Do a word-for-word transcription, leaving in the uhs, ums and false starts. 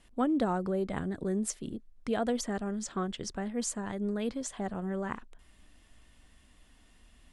One dog lay down at Lynn's feet, the other sat on his haunches by her side and laid his head on her lap.